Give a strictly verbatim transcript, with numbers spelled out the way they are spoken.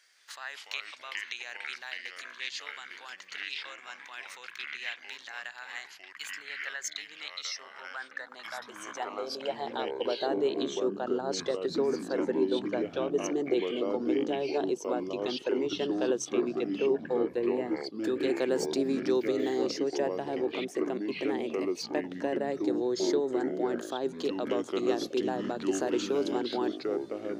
Five के above TRP लाए, लेकिन ये शो वन पॉइंट थ्री और वन पॉइंट फोर की टीआरपी ला रहा है, इसलिए कलर्स टीवी ने इस शो को बंद करने का डिसीजन ले लिया है। आपको बता दें, इस शो का लास्ट एपिसोड फरवरी दो हज़ार चौबीस में देखने को मिल जाएगा। इस बात की कंफर्मेशन कलर्स टीवी के थ्रू हो गई है, क्योंकि कलर्स टीवी जो भी नया शो चाहता है वो कम से कम इतना एक एक्सपेक्ट कर रहा है कि वो शो वन पॉइंट फाइव के अबव टीआरपी लाए। बाकी सारे शोज वन पॉइंट